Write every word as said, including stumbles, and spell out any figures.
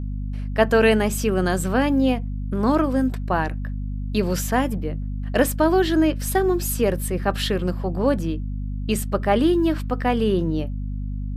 которая носила название Норленд-парк, и в усадьбе, расположенной в самом сердце их обширных угодий, из поколения в поколение